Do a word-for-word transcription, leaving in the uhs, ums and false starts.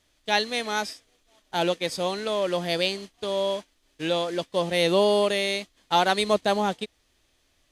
calme más a lo que son lo, los eventos, lo, los corredores. Ahora mismo estamos aquí